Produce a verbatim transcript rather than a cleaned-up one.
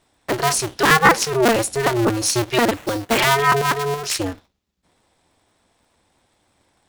Se encuentra situada al suroeste del municipio de Puente Álamo de Murcia.